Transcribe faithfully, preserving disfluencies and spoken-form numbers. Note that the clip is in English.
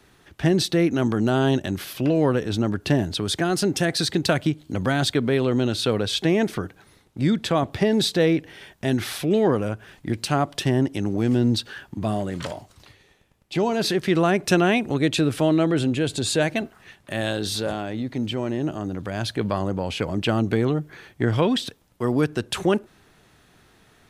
Penn State, number nine, and Florida is number ten. So Wisconsin, Texas, Kentucky, Nebraska, Baylor, Minnesota, Stanford, Utah, Penn State, and Florida, your top ten in women's volleyball. Join us if you'd like tonight. We'll get you the phone numbers in just a second as uh, you can join in on the Nebraska Volleyball Show. I'm John Baylor, your host. We're with the twenty